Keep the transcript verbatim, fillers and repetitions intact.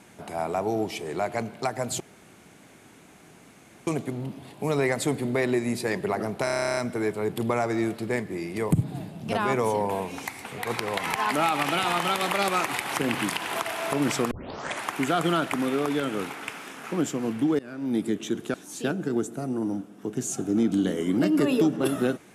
La voce, la, can la canzone, più, una delle canzoni più belle di sempre, la cantante tra le più brave di tutti i tempi, io Grazie. davvero proprio... Brava, brava, brava, brava. Senti, come sono... Scusate un attimo, devo dire una cosa. Come sono due anni che cerchiamo, sì. se anche quest'anno non potesse venire lei, non è che tu...